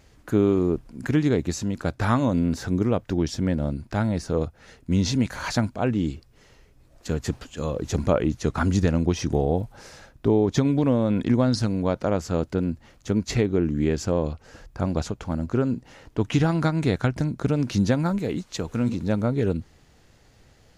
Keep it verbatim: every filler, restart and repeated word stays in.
그 그럴 리가 있겠습니까? 당은 선거를 앞두고 있으면은 당에서 민심이 가장 빨리 저, 저, 저 전파 저 감지되는 곳이고 또 정부는 일관성과 따라서 어떤 정책을 위해서 당과 소통하는 그런 또 길한 관계, 갈등 그런 긴장 관계가 있죠. 그런 긴장 관계는